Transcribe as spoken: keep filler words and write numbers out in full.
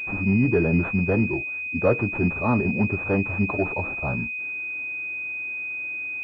die niederländischen Venlo, die deutsche Zentrale im unterfränkischen Großostheim.